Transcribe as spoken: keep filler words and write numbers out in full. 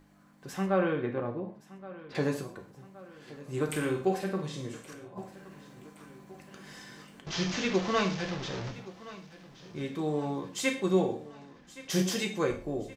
또 상가를 내더라도 잘 될 수밖에 없고 이것들을 꼭 살펴보시는 게 좋겠고 주출입구 코너인지 살펴보셔야 돼요. 이 또 출입구도 주출입구가 있고